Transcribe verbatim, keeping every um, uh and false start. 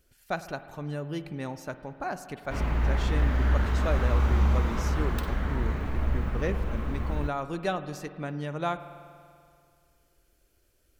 fasse la première brique, mais on ne s'attend pas à ce qu'elle fasse toute la chaîne ou quoi que ce soit. Et d'ailleurs, je vais le voir ici au contenu le plus bref. Mais quand on la regarde de cette manière-là,